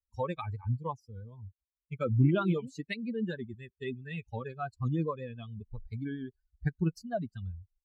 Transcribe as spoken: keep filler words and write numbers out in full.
거래가 아직 안 들어왔어요. 그러니까 물량이 없이 땡기는 자리이기 때문에 거래가 전일 거래량부터 백 일, 백 퍼센트 튼 날 있잖아요.